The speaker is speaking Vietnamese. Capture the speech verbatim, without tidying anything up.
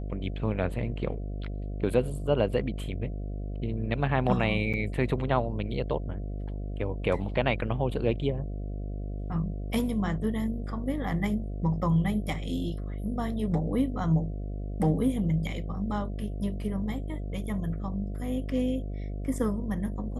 một nhịp thôi là sẽ kiểu kiểu rất rất là dễ bị chìm ấy. Thì nếu mà hai môn Ờ, này chơi chung với nhau mình nghĩ là tốt mà, kiểu kiểu một cái này nó hỗ trợ cái kia ấy. ờ. Ê, nhưng mà tôi đang không biết là nên một tuần nên chạy khoảng bao nhiêu buổi, và một buổi thì mình chạy khoảng bao ki- nhiêu km á, để cho mình không cái cái cái xương của mình nó không có